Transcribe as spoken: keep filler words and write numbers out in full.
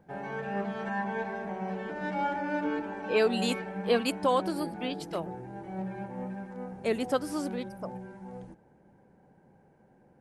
Eu li, eu li todos os Bridgerton. Eu li todos os Bridgerton.